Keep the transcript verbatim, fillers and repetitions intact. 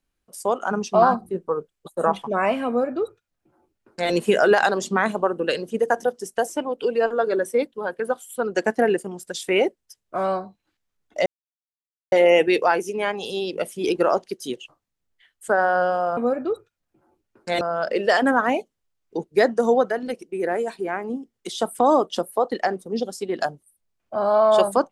اطفال انا مش معاها اه، كتير برضه مش بصراحه. معاها برضو. يعني في، لا انا مش معاها برضه، لان في دكاتره بتستسهل وتقول يلا جلسات وهكذا، خصوصا الدكاتره اللي في المستشفيات. اه. آه، بيبقوا عايزين يعني ايه يبقى في اجراءات كتير. ف برضو. اللي انا معاه وبجد هو ده اللي بيريح، يعني الشفاط، شفاط الانف مش غسيل الانف. اه. شفاط